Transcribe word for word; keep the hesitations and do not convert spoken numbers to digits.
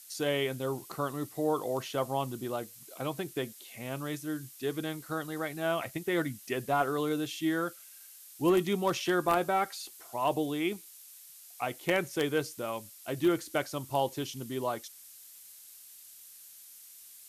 say in their current report or Chevron to be like, I don't think they can raise their dividend currently right now. I think they already did that earlier this year. Will they do more share buybacks? Probably. I can say this, though. I do expect some politician to be like,